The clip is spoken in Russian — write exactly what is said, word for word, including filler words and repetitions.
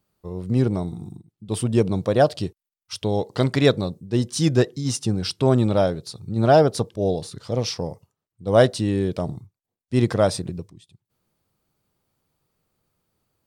в мирном досудебном порядке, что конкретно дойти до истины, что не нравится. Не нравятся полосы, хорошо. Давайте там перекрасили, допустим.